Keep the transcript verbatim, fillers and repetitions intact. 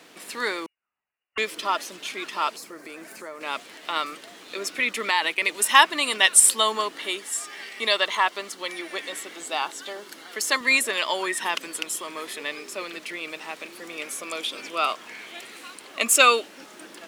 through, rooftops and treetops were being thrown up. Um, it was pretty dramatic, and it was happening in that slow-mo pace, you know, that happens when you witness a disaster. For some reason, it always happens in slow motion, and so in the dream, it happened for me in slow motion as well. And so,